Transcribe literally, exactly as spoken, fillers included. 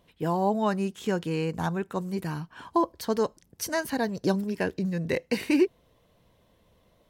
영원히 기억에 남을 겁니다. 어, 저도 친한 사람이 영미가 있는데.